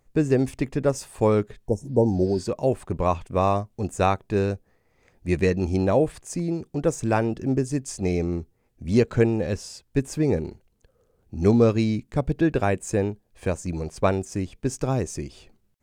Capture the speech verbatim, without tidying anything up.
besänftigte das Volk, das über Mose aufgebracht war, und sagte: Wir werden hinaufziehen und das Land in Besitz nehmen, wir können es bezwingen. Numeri Kapitel dreizehn, Vers siebenundzwanzig bis dreißig.